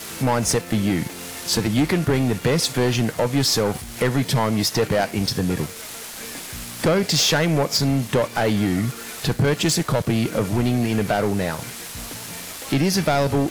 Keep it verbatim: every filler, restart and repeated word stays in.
mindset for you, so that you can bring the best version of yourself every time you step out into the middle. Go to shane watson dot a u to purchase a copy of Winning in a Battle now. It is available